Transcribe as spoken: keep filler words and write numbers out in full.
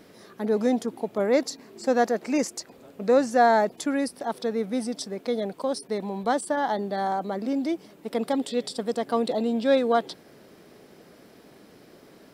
and we're going to cooperate so that at least those uh, tourists, after they visit the Kenyan coast, the Mombasa and uh, Malindi, they can come to Taita Taveta County and enjoy what